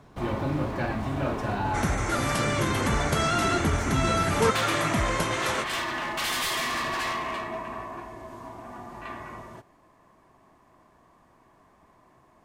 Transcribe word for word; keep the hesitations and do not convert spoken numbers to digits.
เดี๋ยวกำหนดการที่เราจะ